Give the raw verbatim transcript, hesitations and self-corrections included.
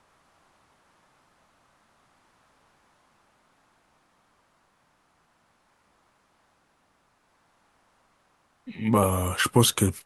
Bah, je pense que